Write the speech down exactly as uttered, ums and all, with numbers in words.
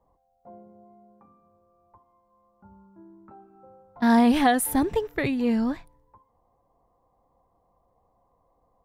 I have something for you.